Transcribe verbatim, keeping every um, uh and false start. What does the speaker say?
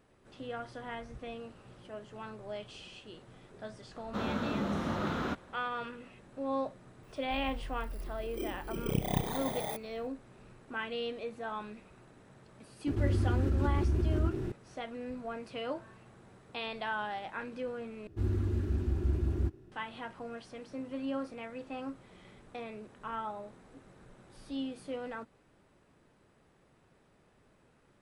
he also has a thing, shows one glitch. He does the Skullman dance. Um, well, today I just wanted to tell you that I'm a little bit new. My name is um Super Sunglass Dude seven one two, and uh, I'm doing. I have Homer Simpson videos and everything, and I'll see you soon. I'll